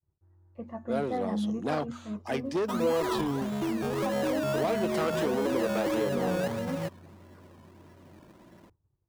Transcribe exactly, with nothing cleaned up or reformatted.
That is awesome. Now, I did want to, I wanted to talk to you a little bit about Vietnam.